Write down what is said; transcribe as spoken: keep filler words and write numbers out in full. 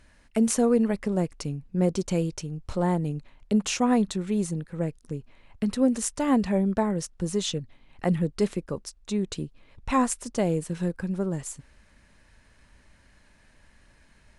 And so in recollecting, meditating, planning, and trying to reason correctly, and to understand her embarrassed position and her difficult duty, passed the days of her convalescence.